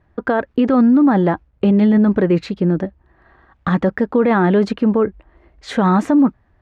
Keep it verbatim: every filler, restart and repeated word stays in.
ക്കാർ ഇതൊന്നുമല്ല എന്നിൽ നിന്നും പ്രതീക്ഷിക്കുന്നത്. അതൊക്കെ കൂടെ ആലോചിക്കുമ്പോൾ ശ്വാസം മുട്ടും.